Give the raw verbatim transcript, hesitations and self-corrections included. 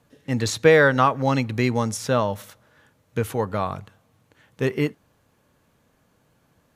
in despair, not wanting to be oneself before God. That it